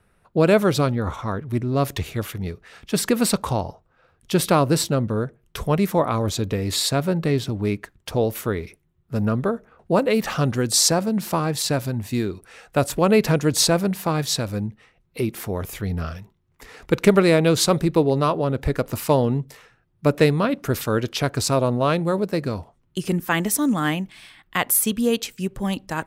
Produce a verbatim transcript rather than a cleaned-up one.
Whatever's on your heart, we'd love to hear from you. Just give us a call. Just dial this number twenty-four hours a day, seven days a week, toll-free. The number? one eight hundred seven five seven V I E W. That's one eight hundred seven five seven eight four three nine. But Kimberly, I know some people will not want to pick up the phone, but they might prefer to check us out online. Where would they go? You can find us online at c b h viewpoint dot